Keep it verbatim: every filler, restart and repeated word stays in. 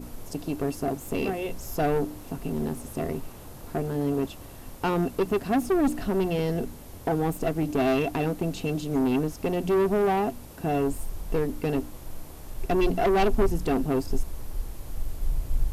to keep ourselves safe. Right. So fucking unnecessary. Pardon my language. Um, if a customer is coming in almost every day, I don't think changing your name is going to do a whole lot, because they're going to, I mean, a lot of places don't post